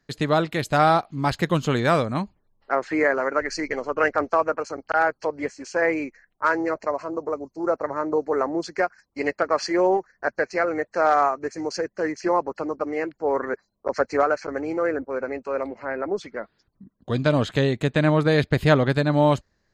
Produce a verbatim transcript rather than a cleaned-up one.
festival que está más que consolidado, ¿no? Así es, la verdad que sí, que nosotros encantados de presentar estos dieciséis años trabajando por la cultura, trabajando por la música y en esta ocasión especial, en esta decimosexta edición, apostando también por los festivales femeninos y el empoderamiento de la mujer en la música. Cuéntanos, ¿qué, qué tenemos de especial o qué tenemos